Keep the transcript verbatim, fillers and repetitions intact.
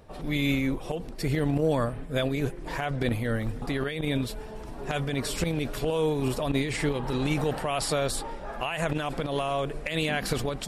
We hope to hear more than we have been hearing. The Iranians have been extremely closed on the issue of the legal process. I have not been allowed any access whatsoever.